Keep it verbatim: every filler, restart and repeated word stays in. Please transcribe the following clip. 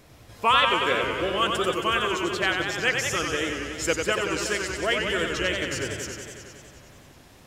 Five of them go on to the finals, which happens next Sunday, September the sixth, right here in Jenkinson.